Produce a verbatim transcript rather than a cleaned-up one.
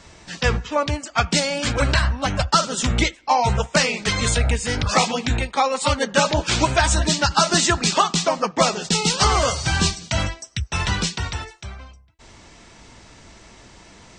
And plumbing's a game. We're not like the others who get all the fame. If your sink is in trouble, you can call us on the double. We're faster than the others, you'll be hooked on the brothers. Uh.